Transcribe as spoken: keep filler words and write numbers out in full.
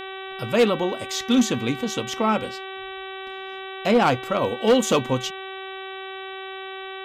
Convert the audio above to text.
available exclusively for subscribers. A I Pro also puts